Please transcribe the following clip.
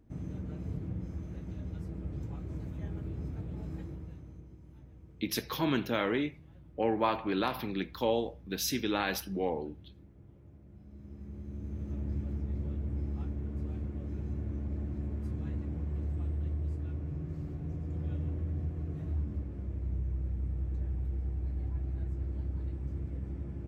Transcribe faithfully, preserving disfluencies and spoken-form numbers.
It's a commentary, or what we laughingly call the civilized world.